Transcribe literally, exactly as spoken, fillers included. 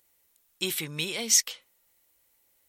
Efemerisk